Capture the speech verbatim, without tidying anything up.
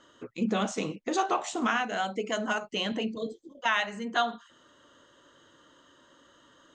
Então, assim, eu já tô acostumada a ter que andar atenta em todos os lugares, então